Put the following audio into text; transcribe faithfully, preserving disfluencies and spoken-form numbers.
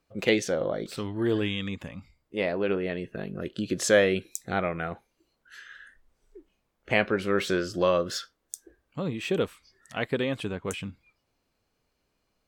queso. Like, so really anything. Yeah, literally anything. Like, you could say, I don't know, Pampers versus Loves. Oh, you should have. I could answer that question.